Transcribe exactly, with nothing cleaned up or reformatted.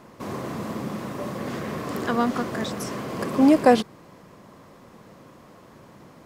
А вам как кажется? Как мне кажется.